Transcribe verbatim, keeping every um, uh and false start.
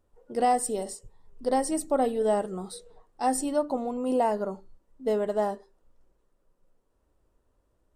Gracias, gracias por ayudarnos. Ha sido como un milagro, de verdad.